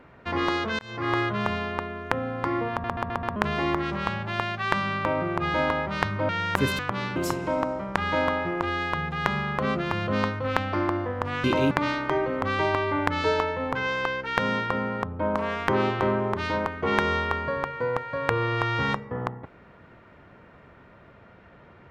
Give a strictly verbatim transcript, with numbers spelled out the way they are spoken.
fifty-eight,